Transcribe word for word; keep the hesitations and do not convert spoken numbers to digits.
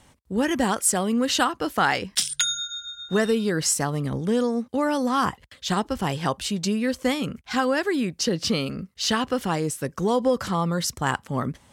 What about selling with Shopify? Whether you're selling a little or a lot, Shopify helps you do your thing, however you cha-ching. Shopify is the global commerce platform